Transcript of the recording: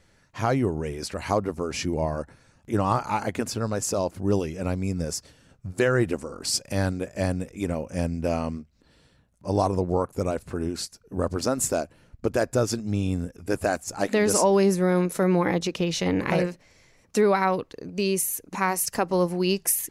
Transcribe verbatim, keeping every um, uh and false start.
how you were raised or how diverse you are. You know, I, I consider myself really, and I mean this, very diverse. And, and you know, and um, a lot of the work that I've produced represents that. But that doesn't mean that that's... I There's just, always room for more education. Right. I've, throughout these past couple of weeks,